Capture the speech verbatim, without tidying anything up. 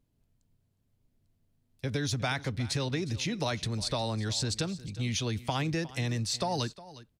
If there's a backup utility that you'd like to install on your system, you can usually find it and install it